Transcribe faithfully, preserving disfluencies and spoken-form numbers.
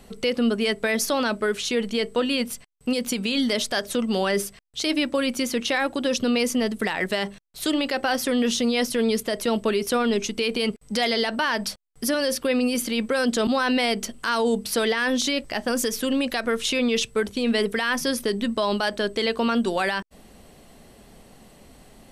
tetëmbëdhjetë persona përfshirë dhjetë polic, një civil dhe shtatë sulmues. Shefi i policisë së Qarkut është në mesin e të vrarëve. Sulmi ka pasur në shënjesur një stacion policor në qytetin Xhalalabad. Zëvendës kryeministri i brendshëm Muhamet Aub Solanji ka thënë se sulmi ka përfshirë një shpërthim vetvrasës dhe dy bomba të telekomanduara.